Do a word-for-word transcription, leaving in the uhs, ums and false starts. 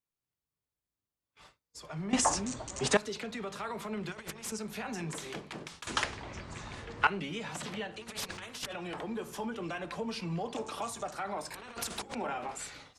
So ein Mist. Ich dachte, ich könnte die Übertragung von dem Derby wenigstens im Fernsehen sehen. Andi, hast du wieder an irgendwelchen Einstellungen hier rumgefummelt, um deine komischen Motocross-Übertragungen aus Kanada zu gucken, oder was?